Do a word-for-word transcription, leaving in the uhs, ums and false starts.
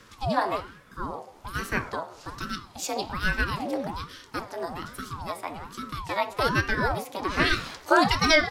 次はね、顔、リセット、本当に一緒に盛り上がれる曲になったので、ぜひ皆さんにも聴いていただきたいなと思うんですけども、この曲で